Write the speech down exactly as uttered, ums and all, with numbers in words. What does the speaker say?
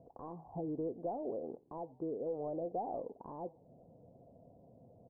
I hated going. I didn't want to go. I